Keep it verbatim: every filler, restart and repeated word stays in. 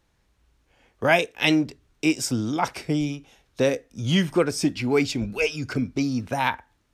right? And it's lucky that you've got a situation where you can be that